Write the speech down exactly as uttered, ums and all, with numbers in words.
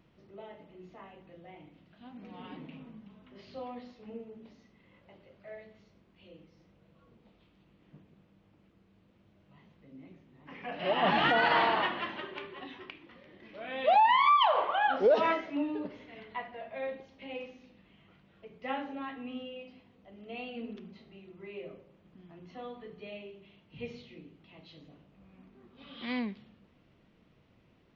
blood inside the land. Come on. The source moves at the earth's pace. What's the next line? The source moves at the earth's pace. It does not need a name to be real mm. until the day history catches up. Mm.